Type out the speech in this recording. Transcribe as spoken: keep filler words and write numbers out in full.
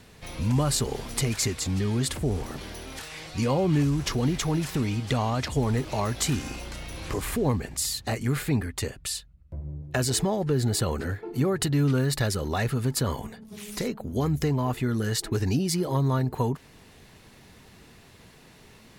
Muscle takes its newest form. The all-new twenty twenty-three Dodge Hornet R T. Performance at your fingertips. As a small business owner, your to-do list has a life of its own. Take one thing off your list with an easy online quote